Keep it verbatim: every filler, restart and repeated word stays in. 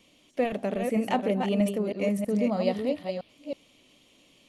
Experta, recién aprendí en este, ul- en este último viaje